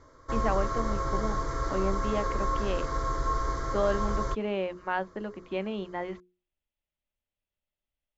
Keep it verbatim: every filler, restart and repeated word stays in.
y se ha vuelto muy común. Hoy en día creo que todo el mundo quiere más de lo que tiene y nadie